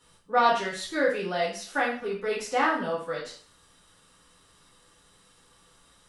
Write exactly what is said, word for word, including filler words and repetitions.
Roger Scurvy Legs frankly breaks down over it.